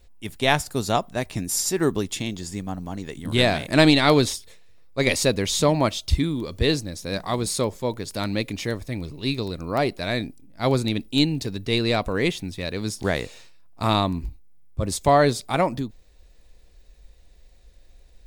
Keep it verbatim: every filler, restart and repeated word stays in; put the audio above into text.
if gas goes up, that considerably changes the amount of money that you're yeah. going to make. And I mean, I was, like I said, there's so much to a business that I was so focused on making sure everything was legal and right that I didn't, I wasn't even into the daily operations yet. It was right. Um, but as far as I don't do